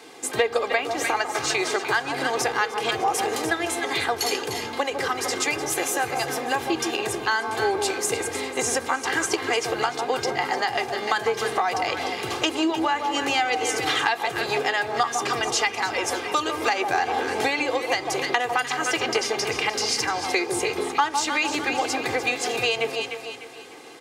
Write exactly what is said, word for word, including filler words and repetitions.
They've got a range of salads to choose from, and you can also add quinoa, so it's nice and healthy. When it comes to drinks, they're serving up some lovely teas and raw juices. This is a fantastic place for lunch or dinner, and they're open Monday to Friday. If you are working in the area, this is perfect for you and a must come and check out. It's full of flavour, really authentic, and a fantastic addition to the Kentish town food scene. I'm Cherie, you've been watching Big Review T V, and if you